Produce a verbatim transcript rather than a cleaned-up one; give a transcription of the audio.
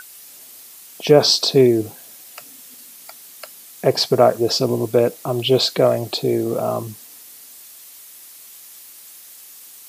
just to expedite this a little bit, I'm just going to um,